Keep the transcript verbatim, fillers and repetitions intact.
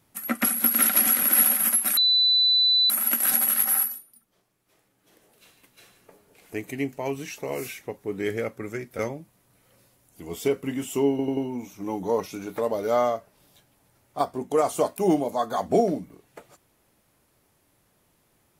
Tem que limpar os stories para poder reaproveitar. Então, se você é preguiçoso, não gosta de trabalhar, ah, procurar sua turma, vagabundo.